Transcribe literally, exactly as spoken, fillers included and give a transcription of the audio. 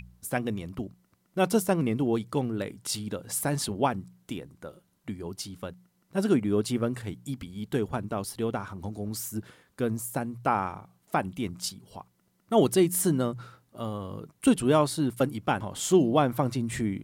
三个年度，那这三个年度我一共累积了三十万点的旅游积分。那这个旅游积分可以一比一兑换到十六大航空公司跟三大饭店计划。那我这一次呢，呃，最主要是分一半哈，十五万放进去